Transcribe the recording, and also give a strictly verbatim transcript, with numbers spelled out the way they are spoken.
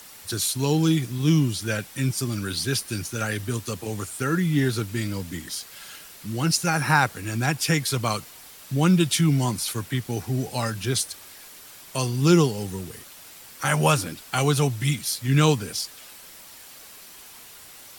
to slowly lose that insulin resistance that I had built up over thirty years of being obese. Once that happened, and that takes about one to two months for people who are just a little overweight. I wasn't. I was obese. You know this.